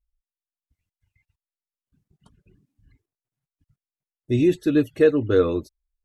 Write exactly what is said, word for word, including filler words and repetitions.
He used to lift kettlebells